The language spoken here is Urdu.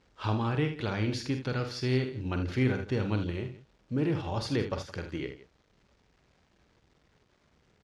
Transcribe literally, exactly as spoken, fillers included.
ہمارے کلائنٹس کی طرف سے منفی رد عمل نے میرے حوصلے پست کر دیے۔